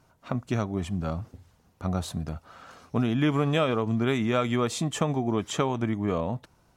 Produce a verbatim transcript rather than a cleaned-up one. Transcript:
함께하고 계십니다. 반갑습니다. 오늘 일, 이 부는요. 여러분들의 이야기와 신청곡으로 채워드리고요.